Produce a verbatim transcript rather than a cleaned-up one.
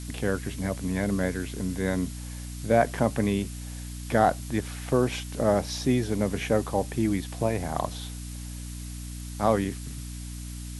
characters and helping the animators, and then that company got the first uh, season of a show called Pee-wee's Playhouse. Oh, you